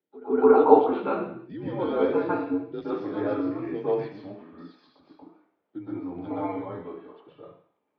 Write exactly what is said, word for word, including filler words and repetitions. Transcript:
Oder aufgestanden. sieben Uhr dreißig, das ist die Realität, sonst zu früh. Bin so um halb neun, glaube ich, aufgestanden.